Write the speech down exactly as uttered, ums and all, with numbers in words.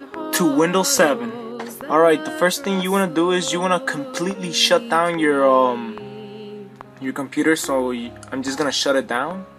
to Windows seven. Alright, the first thing you want to do is you want to completely shut down your um your computer. So you, I'm just gonna shut it down.